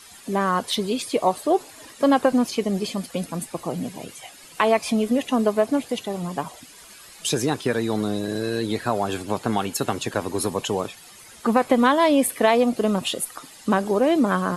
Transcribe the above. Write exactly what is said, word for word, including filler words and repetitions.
dla trzydziestu osób, to na pewno z siedemdziesiąt pięć tam spokojnie wejdzie. A jak się nie zmieszczą do wewnątrz, to jeszcze na dachu. Przez jakie rejony jechałaś w Gwatemali? Co tam ciekawego zobaczyłaś? Gwatemala jest krajem, który ma wszystko. Ma góry, ma